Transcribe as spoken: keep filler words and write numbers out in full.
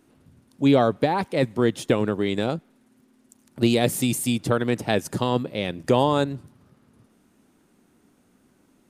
We are back at Bridgestone Arena. The S E C tournament has come and gone.